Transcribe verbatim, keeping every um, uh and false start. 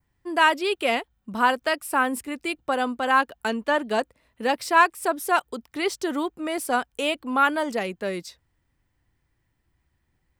तीरंदाजीकेँ भारतक सांस्कृतिक परम्पराक अन्तर्गत रक्षाक सबसँ उत्कृष्ट रूपमे सँ एक मानल जाइत अछि।